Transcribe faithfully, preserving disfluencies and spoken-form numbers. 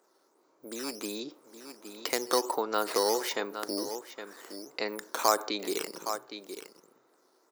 B D, Ketoconazole Shampoo, and Cartigain.